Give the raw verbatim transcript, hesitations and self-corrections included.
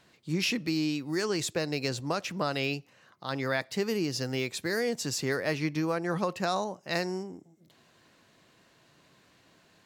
You should be really spending as much money on your activities and the experiences here as you do on your hotel and